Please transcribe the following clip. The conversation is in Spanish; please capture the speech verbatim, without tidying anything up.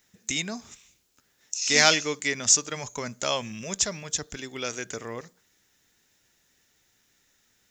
Tino, que es algo que nosotros hemos comentado en muchas, muchas películas de terror.